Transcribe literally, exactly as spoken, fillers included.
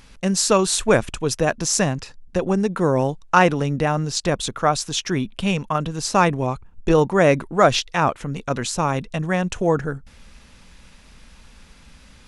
And so swift was that descent that when the girl, idling down the steps across the street, came onto the sidewalk, Bill Gregg rushed out from the other side and ran toward her.